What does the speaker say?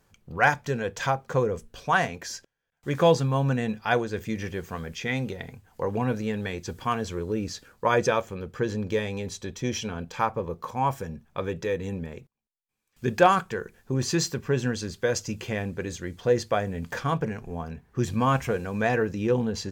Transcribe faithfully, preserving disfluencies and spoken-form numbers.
wrapped in a topcoat of planks, recalls a moment in I Was a Fugitive from a Chain Gang, where one of the inmates, upon his release, rides out from the prison gang institution on top of a coffin of a dead inmate. The doctor, who assists the prisoners as best he can but is replaced by an incompetent one, whose mantra, no matter the illness, is